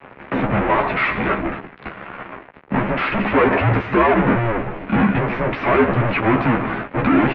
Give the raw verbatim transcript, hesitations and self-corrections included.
sympathisch werden. Und ein Stück weit geht es darum, in diesem Zeit, den ich heute mit euch